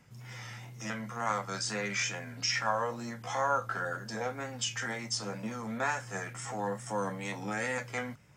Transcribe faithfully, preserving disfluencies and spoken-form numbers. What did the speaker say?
Improvisation. Charlie Parker demonstrates a new method for formulaic improvisation.